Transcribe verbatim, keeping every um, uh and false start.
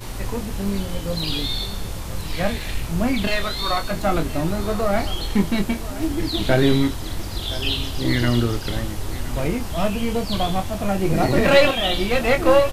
खुद जमीन में दोनों की यार मैं ड्राइवर थोड़ा कच्चा लगता हूँ मेरे को तो है चलिए ये राउंड और कराएंगे भाई आज ये तो थोड़ा सा पतला दिख रहा है ड्राइवर है ये देखो